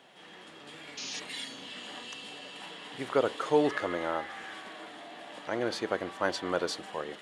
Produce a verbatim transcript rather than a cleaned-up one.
You've got a cold coming on. I'm going to see if I can find some medicine for you.